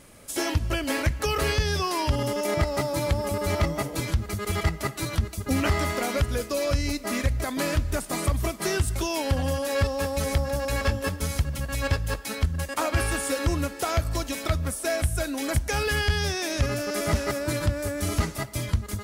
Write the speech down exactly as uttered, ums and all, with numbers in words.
Siempre mi recorrido, una que otra vez le doy directamente hasta San Francisco. A veces en un atajo y otras veces en una escalera.